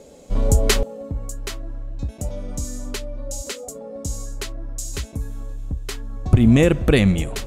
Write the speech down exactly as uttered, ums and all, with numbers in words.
Primer premio.